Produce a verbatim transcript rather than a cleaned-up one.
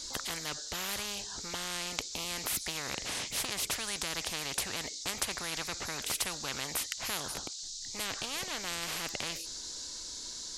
in the body, mind, and spirit. She is truly dedicated to an integrative approach to women's health. Now, Ann and I have a